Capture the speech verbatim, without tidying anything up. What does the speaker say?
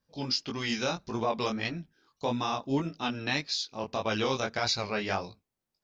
construïda, probablement, com a un annex al pavelló de caça reial.